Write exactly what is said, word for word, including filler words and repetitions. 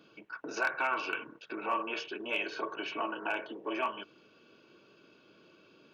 zakażeń, w tym on jeszcze nie jest określony na jakim poziomie